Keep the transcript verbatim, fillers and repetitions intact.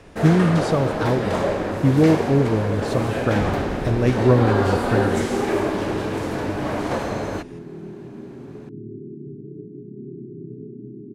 Feeling himself outlawed, he rolled over on the soft ground and lay groaning on the prairie.